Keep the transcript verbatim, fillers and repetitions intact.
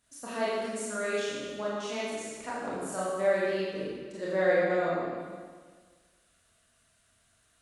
It's the height of consideration. One chances to cut oneself very deeply, to the very bone.